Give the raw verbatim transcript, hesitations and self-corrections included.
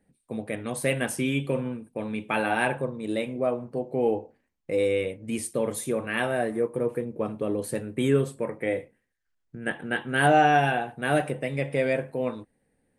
como que no sé, nací con, con mi paladar, con mi lengua un poco eh, distorsionada, yo creo que en cuanto a los sentidos, porque na- na- nada, nada que tenga que ver con